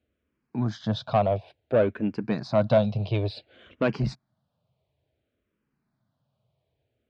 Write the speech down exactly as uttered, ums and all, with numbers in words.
was just kind of broken to bits. I don't think he was like he's